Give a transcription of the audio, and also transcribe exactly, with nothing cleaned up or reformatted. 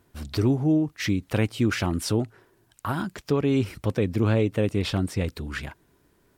v druhú či tretiu šancu a ktorí po tej druhej, tretej šanci aj túžia.